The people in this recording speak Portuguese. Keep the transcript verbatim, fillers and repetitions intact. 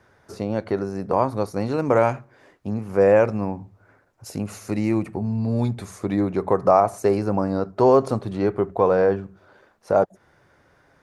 Assim, aqueles idosos, não gosto nem de lembrar. Inverno, assim, frio, tipo, muito frio, de acordar às seis da manhã todo santo dia para ir pro colégio, sabe?